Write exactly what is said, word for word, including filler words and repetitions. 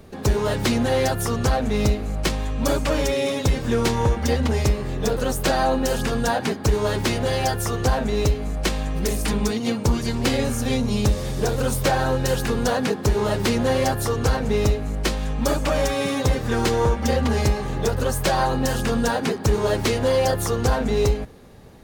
Ты лавиная цунами, мы были влюблены. Лед растаял между нами, ты лавиная цунами. Вместе мы не будем, не извини. Лед растаял между нами, ты лавиная цунами. Мы были влюблены. Лед растаял между нами, ты лавиная цунами.